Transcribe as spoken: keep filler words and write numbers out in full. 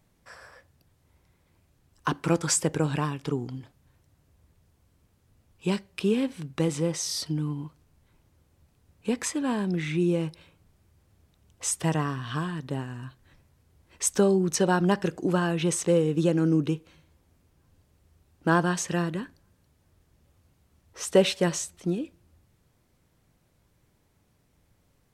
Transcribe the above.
A proto jste prohrál trůn. Jak je v bezesnu, jak se vám žije, stará hádá, s tou, co vám na krk uváže své věno nudy. Má vás ráda? Jste šťastní?